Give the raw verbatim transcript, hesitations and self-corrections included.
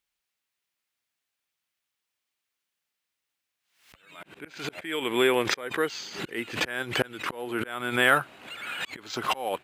This is a field of Leyland cypress, eight to ten, ten to twelves are down in there. Give us a call.